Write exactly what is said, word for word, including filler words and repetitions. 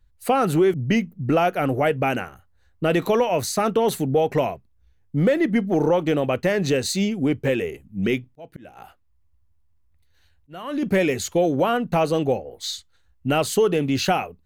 Fans wave big black and white banner. Now the color of Santos Football Club. Many people rock the number ten jersey wey Pele make popular. Now only Pele score one thousand goals. Now so them they shout,